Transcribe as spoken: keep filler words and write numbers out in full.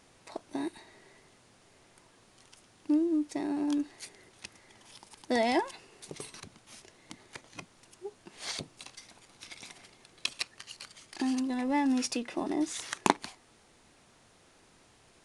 pop that down there. And I'm going to round these two corners.